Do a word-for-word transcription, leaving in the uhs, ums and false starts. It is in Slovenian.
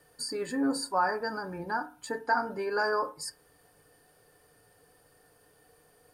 Dosežejo svojega namena, če tam delajo isključno za plačilo.